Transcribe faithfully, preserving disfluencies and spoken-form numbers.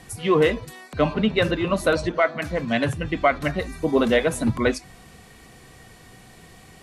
CEO है, company के अंदर यू नो सेल्स डिपार्टमेंट है, मैनेजमेंट डिपार्टमेंट है, इसको बोला जाएगा सेंट्रलाइज्ड